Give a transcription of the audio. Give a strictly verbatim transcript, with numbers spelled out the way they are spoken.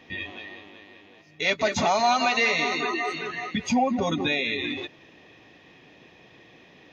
ए पछावा मेरे पिछों तुर दे